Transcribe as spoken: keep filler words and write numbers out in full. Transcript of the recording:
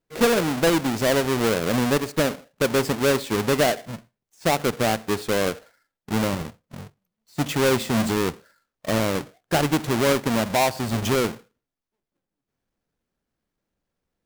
killing babies all over the world. I mean, they just don't, that doesn't register. They got soccer practice or, you know, situations or uh, got to get to work and their boss is a jerk.